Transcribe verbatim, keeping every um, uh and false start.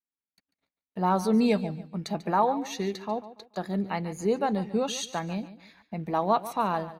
Blasonierung: Unter blauem Schildhaupt, darin eine silberne Hirschstange, ein blauer Pfahl.